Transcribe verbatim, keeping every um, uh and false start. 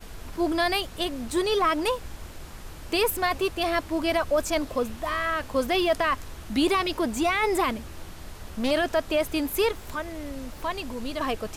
पुग्न नै एक जुनी लाग्ने? त्यसमाथि त्यहाँ पुगेर ओछ्यान खोज्दा खोज्दै यता बिरामीको ज्यान जाने। मेरो त त्यस दिन शिर फनफनी घुमिरहेको थियो।